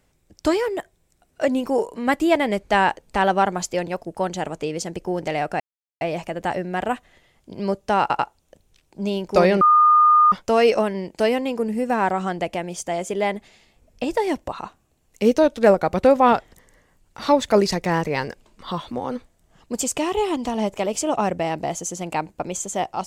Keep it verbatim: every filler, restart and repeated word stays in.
Toi on, niin kuin, mä tiedän, että täällä varmasti on joku konservatiivisempi kuuntelija, joka ei ehkä tätä ymmärrä, mutta niin kuin, toi on, toi on, toi on niin kuin hyvää rahan tekemistä ja silleen, ei toi ole paha. Ei toi ole todellakaan paha, toi on vaan hauska lisä Kääriän hahmoon. Mutta siis Kääriähän tällä hetkellä, eikö sillä ole Airbnb:ssä se sen kämppä, missä se